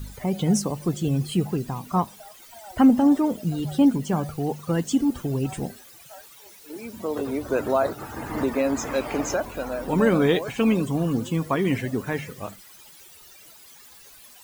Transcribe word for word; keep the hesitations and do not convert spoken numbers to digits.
开诊所附近聚会祷告，他们当中以天主教徒和基督徒为主。我们认为生命从母亲怀孕时就开始了。